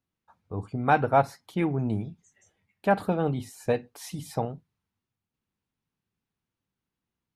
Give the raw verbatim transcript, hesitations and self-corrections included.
Rue Madras Keouni, quatre-vingt-dix-sept, six cents